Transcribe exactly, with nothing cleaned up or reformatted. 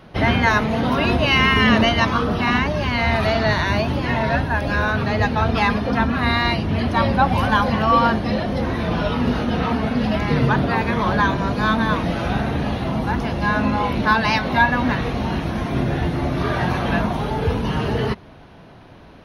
Đây là muối nha, đây là con cá nha, đây là ấy nha, rất là ngon. Đây là con gà một trăm hai mươi, bên trong có bộ lòng luôn. Bắt ra cái bộ lòng mà ngon không? Rất là ngon luôn. Thò lèo cho luôn nè.